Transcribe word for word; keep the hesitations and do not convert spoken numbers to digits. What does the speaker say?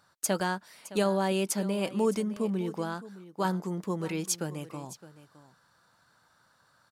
저가 여호와의 전에 모든 보물과 왕궁 보물을 집어내고